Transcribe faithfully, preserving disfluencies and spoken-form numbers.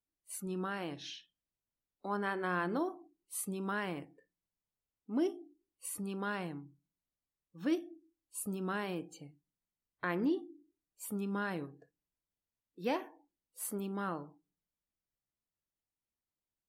снимаешь. Он, она, оно снимает. Мы снимаем. Вы снимаете. Они снимают. Я снимал.